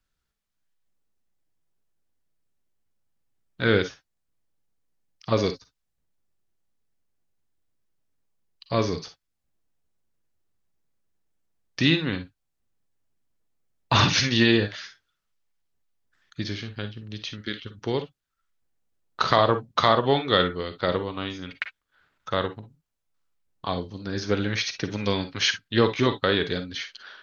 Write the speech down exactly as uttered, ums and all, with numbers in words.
Evet. Azot. Azot. Değil mi? Abi niye ya? Hidrojen, helyum, lityum, berilyum, bor. Kar karbon galiba. Karbon aynen. Karbon. Abi bunu ezberlemiştik de bunu da unutmuşum. Yok yok, hayır, yanlış.